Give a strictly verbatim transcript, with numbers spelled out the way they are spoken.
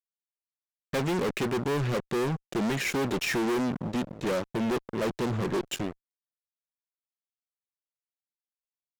Having a capable helper to make sure the children did their homework lightened her load too.